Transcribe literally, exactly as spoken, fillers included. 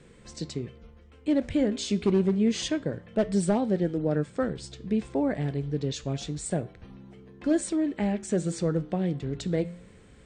Substitute. In a pinch, you can even use sugar, but dissolve it in the water first before adding the dishwashing soap. Glycerin acts as a sort of binder to make